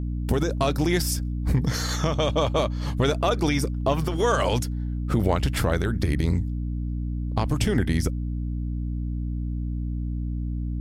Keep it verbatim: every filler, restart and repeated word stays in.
for the ugliest, for the uglies of the world who want to try their dating opportunities